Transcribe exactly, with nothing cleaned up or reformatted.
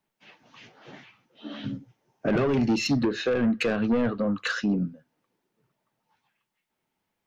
Alors il décide de faire une carrière dans le crime.